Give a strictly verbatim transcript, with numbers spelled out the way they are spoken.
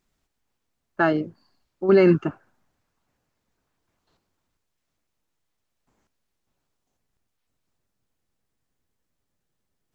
طيب، قول انت.